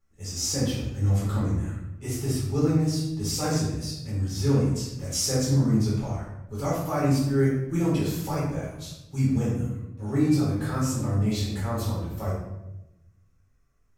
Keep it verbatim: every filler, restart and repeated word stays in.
is essential in overcoming them. It's this willingness, decisiveness, and resilience that sets Marines apart. With our fighting spirit, we don't just fight battles, we win them. Marines are the constant our nation counts on to fight